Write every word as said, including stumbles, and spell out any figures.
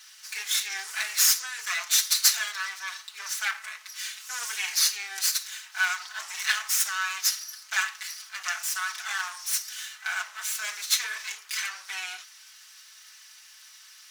gives you a smooth edge to turn over your fabric. Normally it's used um, on the outside, back and outside arms um, of furniture. It can be